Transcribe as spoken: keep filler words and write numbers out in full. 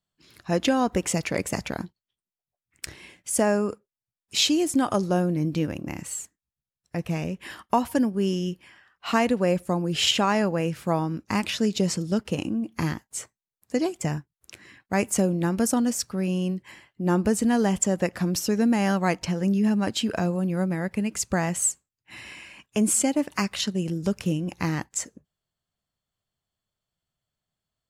her job, et cetera, et cetera. So she is not alone in doing this. Okay. Often we hide away from, we shy away from actually just looking at the data, right? So numbers on a screen, numbers in a letter that comes through the mail, right? Telling you how much you owe on your American Express. Instead of actually looking at